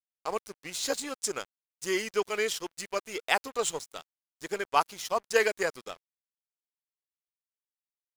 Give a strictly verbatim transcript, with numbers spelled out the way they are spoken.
আমার তো বিশ্বাসই হচ্ছে না যে এই দোকানে সবজিপাতি এতটা সস্তা, যেখানে বাকি সব জায়গাতে এত দাম।